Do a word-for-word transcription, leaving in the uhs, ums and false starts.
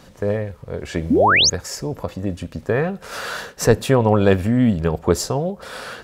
Terre, euh, Gémeaux, Verseau, profiter de Jupiter. Saturne, on l'a vu, il est en Poisson.